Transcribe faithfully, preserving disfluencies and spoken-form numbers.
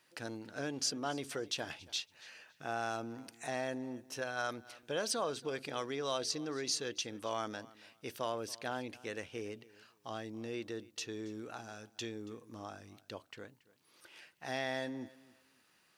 can earn some money for a change. Um, and um, but as I was working, I realised in the research environment, if I was going to get ahead, I needed to uh, do my doctorate. And